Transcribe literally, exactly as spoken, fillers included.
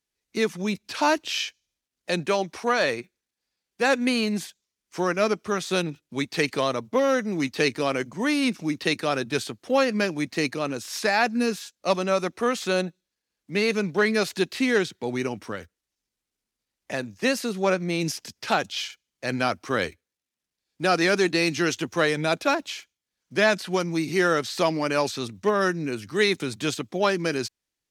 If we touch and don't pray, that means for another person, we take on a burden, we take on a grief, we take on a disappointment, we take on a sadness of another person, may even bring us to tears, but we don't pray. And this is what it means to touch and not pray. Now, the other danger is to pray and not touch. That's when we hear of someone else's burden, his grief, his disappointment, his,